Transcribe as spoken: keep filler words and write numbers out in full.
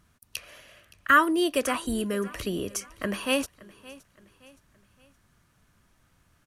Awn ni gyda hi mewn pryd, ymhell